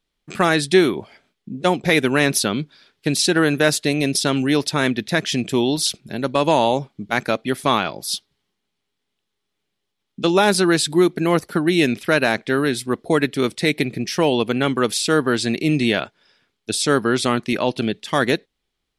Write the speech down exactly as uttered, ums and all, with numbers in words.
Prize due. Don't pay the ransom. Consider investing in some real-time detection tools, and above all, back up your files. The Lazarus Group North Korean threat actor is reported to have taken control of a number of servers in India. The servers aren't the ultimate target.